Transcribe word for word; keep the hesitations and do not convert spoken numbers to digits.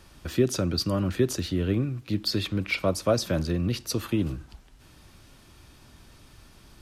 Der vierzehn- bis neunundvierzig-Jährigen gibt sich mit Schwarz-Weiß-Fernsehen nicht zufrieden.